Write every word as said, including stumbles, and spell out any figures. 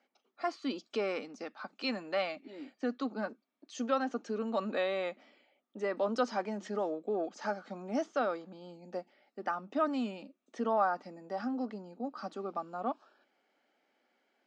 할 수 있게 이제 바뀌는데 음. 그래서 또 그냥 주변에서 들은 건데 이제 먼저 자기는 들어오고 자가 격리했어요 이미. 근데 남편이 들어와야 되는데 한국인이고 가족을 만나러